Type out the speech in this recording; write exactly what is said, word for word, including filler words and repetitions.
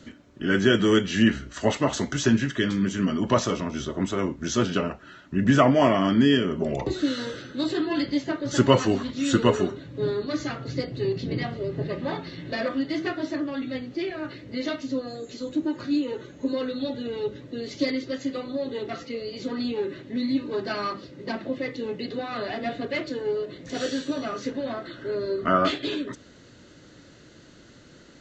Il a dit elle doit être juive. Franchement, elle ressemble plus à une juive qu'à une musulmane. Au passage, hein, je dis ça comme ça, je dis ça, je dis rien. Mais bizarrement, elle a un nez, euh, bon... Euh, non seulement les destins concernant... C'est pas faux, c'est pas faux. Euh, moi, c'est un concept euh, qui m'énerve euh, complètement. Mais alors, le destin concernant l'humanité, hein, des gens qui ont, qui ont tout compris euh, comment le monde, euh, ce qui allait se passer dans le monde, euh, parce qu'ils ont lu euh, le livre d'un prophète euh, bédouin euh, analphabète, euh, ça va deux secondes, hein, c'est bon. Hein, euh... ah.